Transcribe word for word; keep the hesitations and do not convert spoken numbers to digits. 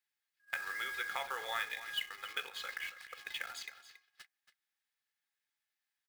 and remove the copper windings from the middle section of the chassis.